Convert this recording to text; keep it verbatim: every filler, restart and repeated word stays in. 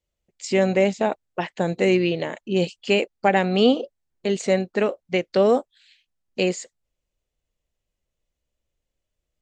Opción de esa bastante divina. Y es que para mí el centro de todo es